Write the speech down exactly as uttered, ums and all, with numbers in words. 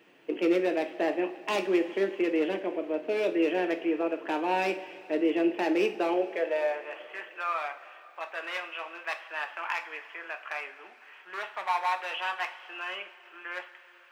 des cliniques de vaccination à Greenfield. Il y a des gens qui n'ont pas de voiture, des gens avec les heures de travail, euh, des jeunes familles. Donc, le, le six là, euh, va tenir une journée de vaccination à Greenfield le treize août. Plus on va avoir de gens vaccinés, plus